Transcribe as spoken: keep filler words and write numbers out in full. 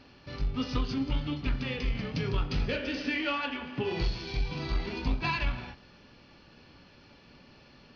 No São João do Carneirinho, meu amor, eu disse, olha o fogo.